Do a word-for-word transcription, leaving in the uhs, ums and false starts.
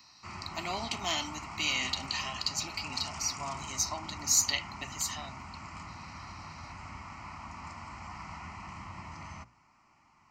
An older man with a beard and hat is looking at us while he is holding a stick with his hand.